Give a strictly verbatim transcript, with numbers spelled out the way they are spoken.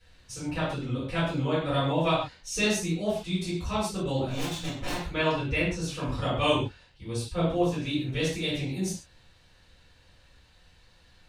Captain, Captain Lloyd Maramova says the off-duty constable allegedly blackmailed a dentist from Grabouw. He was purportedly investigating incidents